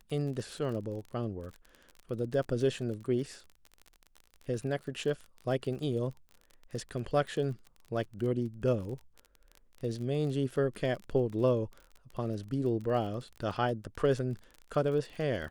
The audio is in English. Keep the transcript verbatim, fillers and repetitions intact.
indiscernible groundwork for the deposition of grease, his neckerchief like an eel, his complexion like dirty dough, his mangy fur cap pulled low upon his beetle brows to hide the prison cut of his hair,